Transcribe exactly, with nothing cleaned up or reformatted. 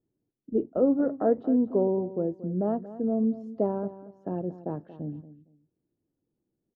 The overarching goal was maximum staff satisfaction.